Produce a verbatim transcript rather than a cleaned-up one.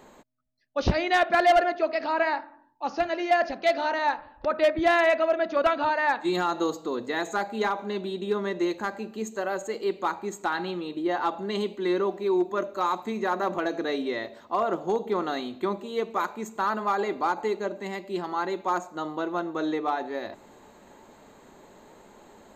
वो शाहीन है पहले ओवर में चौके खा रहा है, हसन अली है छक्के खा रहा है, वो टेबिया है एक ओवर में चौदह खा रहा है। जी हाँ दोस्तों, जैसा कि आपने वीडियो में देखा कि किस तरह से ये पाकिस्तानी मीडिया अपने ही प्लेयरों के ऊपर काफी ज्यादा भड़क रही है, और हो क्यों नहीं, क्योंकि ये पाकिस्तान वाले बातें करते हैं कि हमारे पास नंबर वन बल्लेबाज है।